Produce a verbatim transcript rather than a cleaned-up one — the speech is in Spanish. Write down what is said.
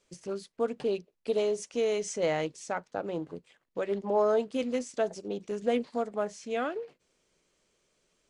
¿Estos por qué crees que sea exactamente? ¿Por el modo en que les transmites la información?